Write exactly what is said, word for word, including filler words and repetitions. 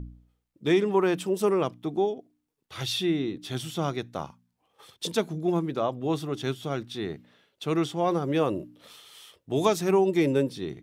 내일 모레 총선을 앞두고 다시 재수사하겠다. 진짜 궁금합니다. 무엇으로 재수사할지. 저를 소환하면 뭐가 새로운 게 있는지